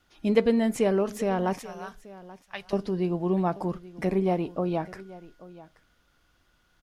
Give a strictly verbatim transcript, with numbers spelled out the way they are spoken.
Independentzia lortzea latza da, aitortu digu burumakur, gerrilari ohiak.